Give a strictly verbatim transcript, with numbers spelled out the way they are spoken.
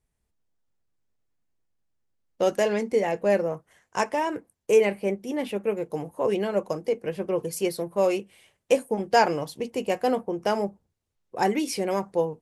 Totalmente de acuerdo. Acá en Argentina yo creo que como hobby, no lo conté, pero yo creo que sí es un hobby, es juntarnos. Viste que acá nos juntamos al vicio nomás